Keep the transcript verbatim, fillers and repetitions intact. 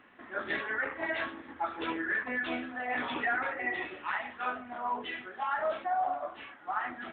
I don't know, but I don't know.